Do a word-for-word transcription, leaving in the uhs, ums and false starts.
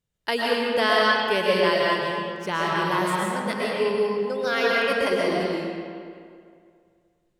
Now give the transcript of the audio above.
ꯑꯌꯨꯛꯇ ꯀꯦꯔꯂꯥꯒꯤ ꯆꯥ ꯒꯤꯂꯥꯁ ꯑꯃꯅ ꯑꯩꯕꯨ ꯅꯨꯡꯉꯥꯏꯕꯅ ꯊꯜꯍꯜꯂꯤ꯫